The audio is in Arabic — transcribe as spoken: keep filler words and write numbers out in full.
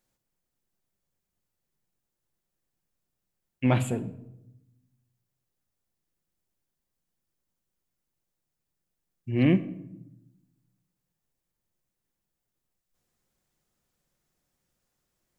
مثلا. مم.